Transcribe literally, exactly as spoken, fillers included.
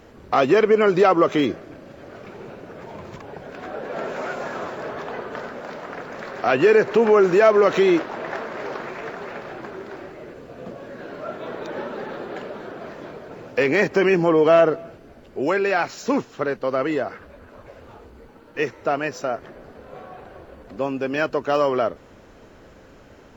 Ayer vino el diablo aquí. Ayer estuvo el diablo aquí. En este mismo lugar huele a azufre todavía esta mesa donde me ha tocado hablar.